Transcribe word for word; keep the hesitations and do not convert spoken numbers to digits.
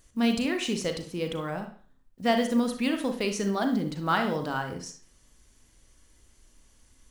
"My dear," she said to Theodora, "that is the most beautiful face in London to my old eyes."